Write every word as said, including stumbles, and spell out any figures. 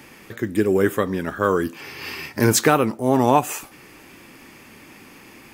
I could get away from you in a hurry. And it's got an on-off